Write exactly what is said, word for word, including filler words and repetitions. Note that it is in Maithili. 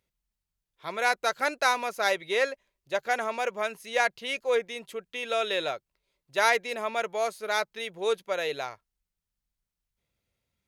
हमरा तखन तामस आबि गेल जखन हमर भनसिया ठीक ओहि दिन छुट्टी लऽ लेलक जाहि दिन हमर बॉस रात्रिभोज पर अयलाह।